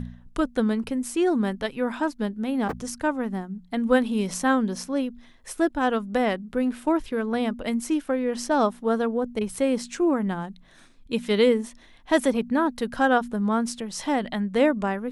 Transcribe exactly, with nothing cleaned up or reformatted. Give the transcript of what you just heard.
Put them in concealment that your husband may not discover them. And when he is sound asleep, slip out of bed, bring forth your lamp, and see for yourself whether what they say is true or not. If it is, hesitate not to cut off the monster's head and thereby